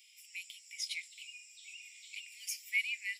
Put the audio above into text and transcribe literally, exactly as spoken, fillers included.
making this chutney. It was very well